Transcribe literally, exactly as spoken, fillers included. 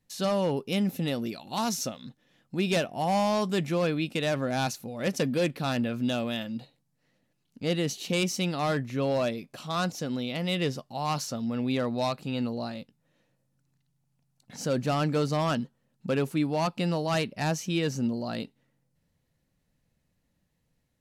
so infinitely awesome. We get all the joy we could ever ask for. It's a good kind of no end. It is chasing our joy constantly, and it is awesome when we are walking in the light. So John goes on, but if we walk in the light as he is in the light,